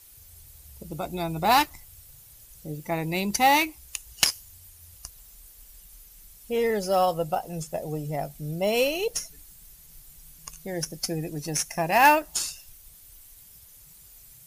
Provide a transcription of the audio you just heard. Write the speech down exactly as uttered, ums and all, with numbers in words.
Put the button on the back. We've got a name tag. Here's all the buttons that we have made. Here's the two that we just cut out.